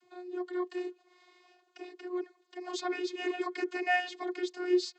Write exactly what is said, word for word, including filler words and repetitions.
Yo creo que, que, que bueno, que no sabéis bien lo que tenéis porque estáis